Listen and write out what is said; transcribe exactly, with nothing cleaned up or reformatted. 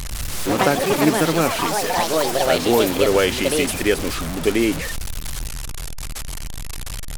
Вот так или взорвавшийся. Огонь, вырывающийся из треснувших бутылей.